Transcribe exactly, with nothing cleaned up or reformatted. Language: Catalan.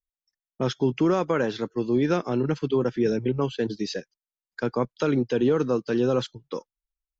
L'escultura apareix reproduïda en una fotografia de mil nou-cents disset, que capta l'interior del taller de l'escultor.